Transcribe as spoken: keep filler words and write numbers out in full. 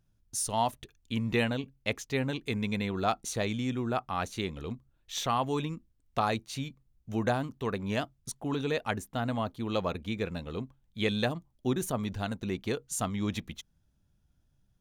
Soft, internal, external എന്നിങ്ങനെയുള്ള ശൈലിയിലുള്ള ആശയങ്ങളും ഷാവോലിൻ, തായ് ചി, വുഡാങ് തുടങ്ങിയ സ്കൂളുകളെ അടിസ്ഥാനമാക്കിയുള്ള വർഗ്ഗീകരണങ്ങളും എല്ലാം ഒരു സംവിധാനത്തിലേക്ക് സംയോജിപ്പിച്ചു.